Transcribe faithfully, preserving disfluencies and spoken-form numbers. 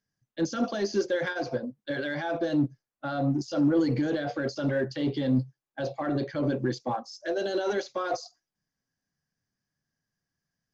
In some places there has been. There, there have been um, some really good efforts undertaken as part of the COVID response. And then in other spots,